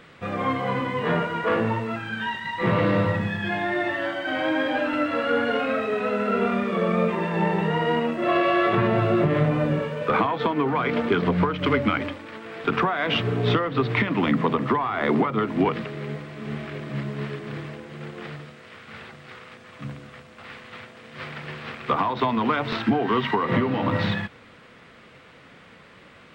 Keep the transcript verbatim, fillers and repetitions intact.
The house on the right is the first to ignite. The trash serves as kindling for the dry, weathered wood. The house on the left smolders for a few moments.